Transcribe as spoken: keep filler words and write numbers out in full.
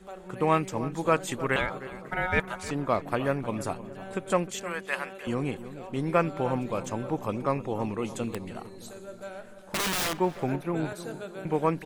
그동안 정부가 지불해 백신과 관련 검사, 특정 치료에 대한 비용이 민간보험과 정부 건강보험으로 이전됩니다. 코로나십구 공중보건